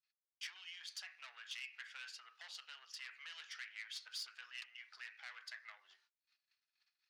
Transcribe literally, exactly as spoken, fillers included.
Dual-use technology refers to the possibility of military use of civilian nuclear power technology.